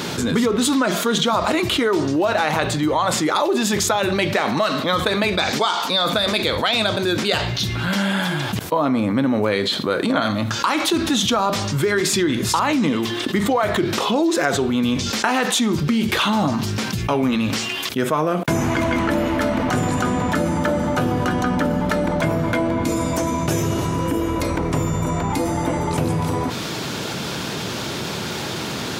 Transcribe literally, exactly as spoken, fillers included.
But yo, this was my first job. I didn't care what I had to do, honestly. I was just excited to make that money. You know what I'm saying? Make that guap. You know what I'm saying? Make it rain up in this biatch. Well, I mean, minimum wage, but you know what I mean. I took this job very serious. I knew before I could pose as a weenie, I had to become a weenie. You follow?